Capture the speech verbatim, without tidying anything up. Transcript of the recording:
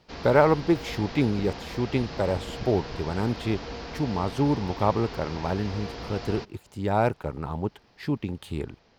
Paralympic shooting, یَتھ shooting پیرا support تہِ وَنان چھِ، چھُ معذوٗر مُقابلہٕ کرن والٮ۪ن ہٕنٛدِ خٲطرٕ اختیار کرنہٕ آمُت شوٹنگ کھیل۔